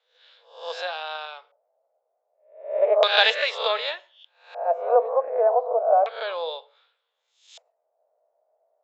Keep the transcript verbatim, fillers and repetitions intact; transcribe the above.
O sea, contar esta historia, así lo mismo que queríamos contar, pero